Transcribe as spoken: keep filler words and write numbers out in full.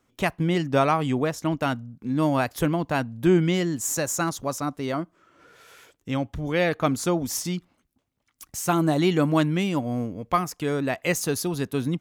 quatre mille dollars U S. Là, on en, là, actuellement, on est en deux mille sept cent soixante et un. Et on pourrait, comme ça aussi, s'en aller le mois de mai. On, on pense que la S E C aux États-Unis